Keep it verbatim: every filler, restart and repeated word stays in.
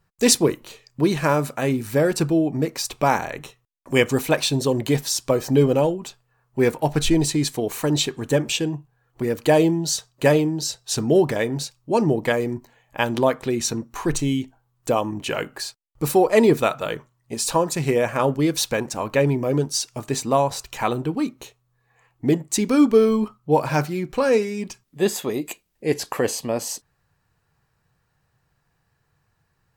This week, we have a veritable mixed bag. We have reflections on gifts both new and old. We have opportunities for friendship redemption. We have games, games, some more games, one more game, and likely some pretty dumb jokes. Before any of that though, it's time to hear how we have spent our gaming moments of this last calendar week. Minty Boo Boo, what have you played? This week, it's Christmas.